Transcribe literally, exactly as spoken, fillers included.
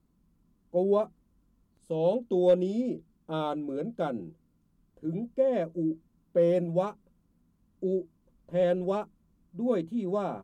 กวะสองตัวนี้อ่านเหมือนกันถึงแก้อุเป็นวะอุแทนวะด้วยที่ว่า